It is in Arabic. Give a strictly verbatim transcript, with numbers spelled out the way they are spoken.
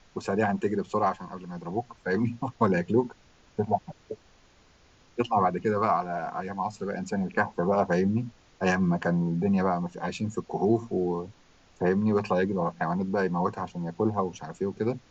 وسريعا تجري بسرعه عشان قبل ما يضربوك، فاهمني؟ ولا ياكلوك. تطلع تطلع بعد كده بقى على ايام عصر بقى انسان الكهف بقى، فاهمني؟ ايام ما كان الدنيا بقى مف- عايشين في الكهوف، وفاهمني، ويطلع يجري ورا الحيوانات بقى يموتها عشان ياكلها ومش عارف ايه وكده.